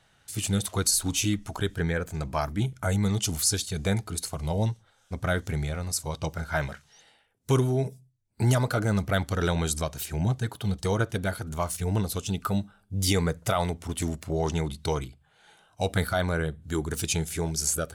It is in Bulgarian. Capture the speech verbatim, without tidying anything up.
Специфично нещо, което се случи покрай премиерата на Барби, а именно, че в същия ден Кристофър Нолан направи премиера на своят Опенхаймер. Първо, няма как да направим паралел между двата филма, тъй като на теория те бяха два филма, насочени към диаметрално противоположни аудитории. Опенхаймер е биографичен филм за създател